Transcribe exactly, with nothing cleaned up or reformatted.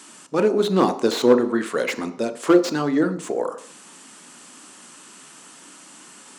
But it was not this sort of refreshment that Fritz now yearned for.